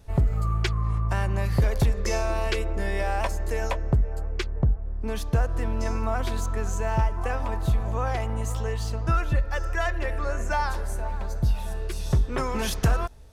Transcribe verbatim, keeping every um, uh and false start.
Она хочет говорить, но я остыл. Ну что ты мне можешь сказать? Того, чего я не слышал. Ну же, открой мне глаза. Ну, ну что